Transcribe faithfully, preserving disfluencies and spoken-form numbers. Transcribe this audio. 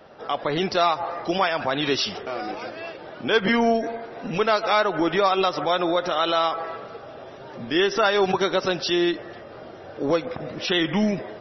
a fahimta kuma yi amfani da shi. Na biyu muna ƙara godiya Allah subhanahu wata'ala da ya sa yau muka kasance shaidu